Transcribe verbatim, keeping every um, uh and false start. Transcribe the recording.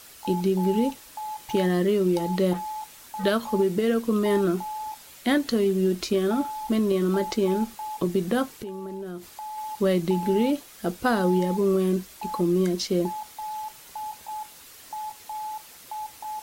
I digri pyera aryo wiye adek dok obibedo kumeno ento I wi otieno me nino matin obidok piny manok wa digri apar wiye abung'wen I kom mia acel.